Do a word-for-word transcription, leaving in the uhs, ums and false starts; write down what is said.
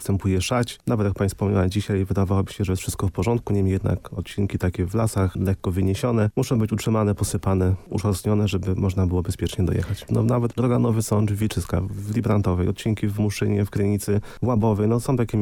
wstępuje szać. Nawet jak pani wspomniała dzisiaj, wydawałoby się, że jest wszystko w porządku, niemniej jednak odcinki takie w lasach, lekko wyniesione, muszą być utrzymane, posypane, uszorstnione, żeby można było bezpiecznie dojechać. No nawet droga Nowy Sącz, Wilczyska, w Librantowej, odcinki w Muszynie, w Krynicy, w Łabowej, no są takie